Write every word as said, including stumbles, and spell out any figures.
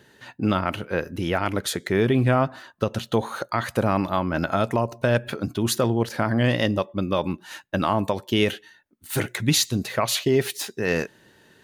naar uh, die jaarlijkse keuring ga, dat er toch achteraan aan mijn uitlaatpijp een toestel wordt gehangen en dat men dan een aantal keer verkwistend gas geeft. Uh,